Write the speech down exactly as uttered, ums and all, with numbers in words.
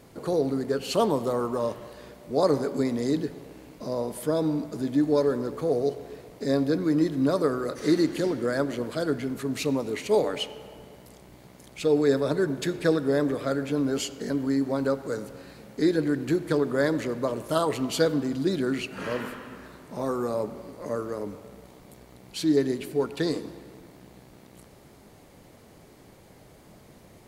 Cold, we get some of our uh, water that we need uh, from the dewatering the coal, and then we need another eighty kilograms of hydrogen from some other source. So we have one hundred two kilograms of hydrogen, this, and we wind up with eight hundred two kilograms, or about one thousand seventy liters of our, uh, our um, C eight H fourteen.